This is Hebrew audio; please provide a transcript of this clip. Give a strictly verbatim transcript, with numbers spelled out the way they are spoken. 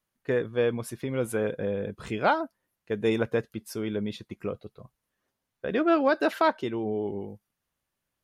ומוסיפים לזה בחירה, כדי לתת פיצוי למי שתקלוט אותו. ואני אומר, what the fuck, כאילו...